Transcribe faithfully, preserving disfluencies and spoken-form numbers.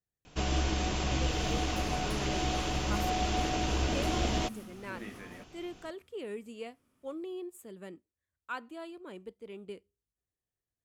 திரு கல்கி எழுதிய பொன்னியின் செல்வன் அத்தியாயம் ஐம்பத்தி இரண்டு.